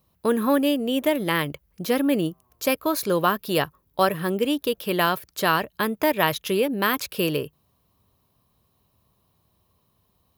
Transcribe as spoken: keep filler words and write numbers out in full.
उन्होंने Netherlands, Germany, Czechoslovakia और Hungary के खिलाफ चार अंतर्राष्ट्रीय मैच खेले।